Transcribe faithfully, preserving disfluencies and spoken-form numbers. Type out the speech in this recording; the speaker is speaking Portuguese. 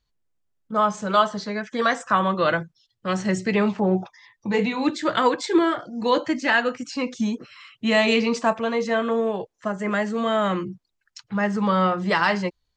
Nossa, nossa, chega, fiquei mais calma agora. Nossa, respirei um pouco. Bebi a última, a última gota de água que tinha aqui. E aí a gente tá planejando fazer mais uma, mais uma viagem.